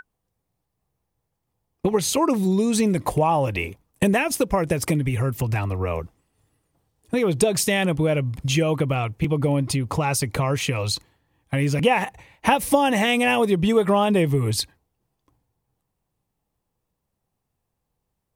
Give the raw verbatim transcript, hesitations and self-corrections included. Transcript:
But we're sort of losing the quality. And that's the part that's going to be hurtful down the road. I think it was Doug Stanhope who had a joke about people going to classic car shows. And he's like, yeah, have fun hanging out with your Buick Rendezvous.